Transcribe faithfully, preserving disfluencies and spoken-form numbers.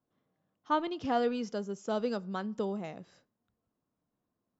how many calories does a serving of mantou have